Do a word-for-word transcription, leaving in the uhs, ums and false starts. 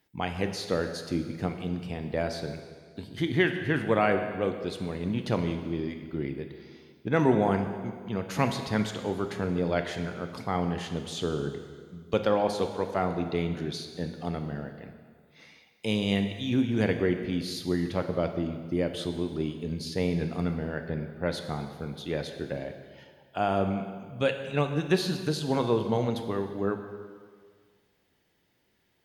my head starts to become incandescent. Here's, here's what I wrote this morning, and you tell me if you agree that the number one, you know, Trump's attempts to overturn the election are clownish and absurd, but they're also profoundly dangerous and un-American. And you, you had a great piece where you talk about the, the absolutely insane and un-American press conference yesterday. Um, but you know, this is this is one of those moments where where